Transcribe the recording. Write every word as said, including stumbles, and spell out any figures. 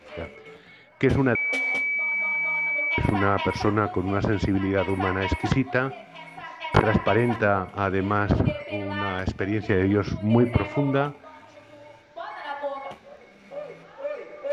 ¿Qué es una? Es una persona con una sensibilidad humana exquisita, transparenta además una experiencia de Dios muy profunda,